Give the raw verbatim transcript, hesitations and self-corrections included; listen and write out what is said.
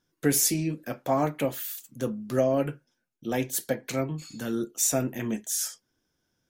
perceive a part of the broad light spectrum the sun emits.